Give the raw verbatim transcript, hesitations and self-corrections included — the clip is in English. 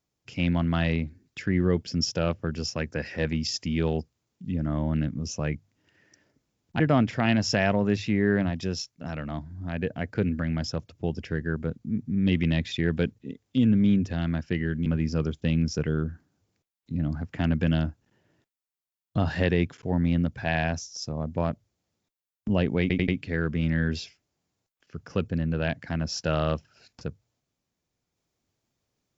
came on my tree ropes and stuff are just like the heavy steel, you know, and it was like, I did on trying to saddle this year, and I just, I don't know, I, did, I couldn't bring myself to pull the trigger, but maybe next year. But in the meantime, I figured some of these other things that are, you know, have kind of been a, a headache for me in the past. So I bought lightweight carabiners for clipping into that kind of stuff to